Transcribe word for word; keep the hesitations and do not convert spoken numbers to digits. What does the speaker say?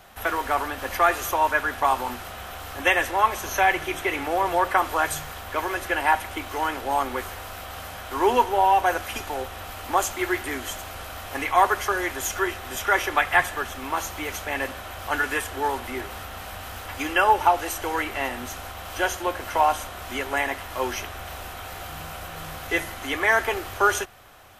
federal government that tries to solve every problem. And then as long as society keeps getting more and more complex, government's going to have to keep growing along with it. The rule of law by the people must be reduced, and the arbitrary discre- discretion by experts must be expanded under this worldview. You know how this story ends. Just look across the Atlantic Ocean. If the American person